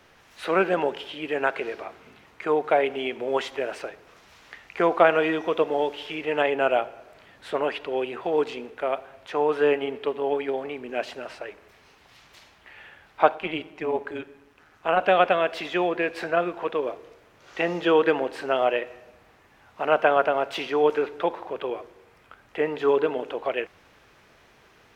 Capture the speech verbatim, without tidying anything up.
それでも聞き入れなければ教会に申し出なさい。教会の言うことも聞き入れないなら、その人を異邦人か徴税人と同様にみなしなさい。はっきり言っておく。あなた方が地上でつなぐことは天上でもつながれ、あなた方が地上で解くことは天上でも解かれる。